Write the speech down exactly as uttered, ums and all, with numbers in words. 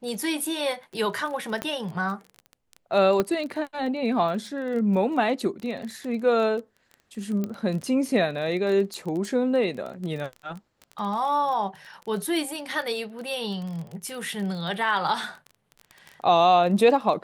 你最近有看过什么电影吗？呃，我最近看的电影好像是《孟买酒店》，是一个就是很惊险的一个求生类的。你呢？哦，我最近看的一部电影就是《哪吒》了。哦，你觉得它好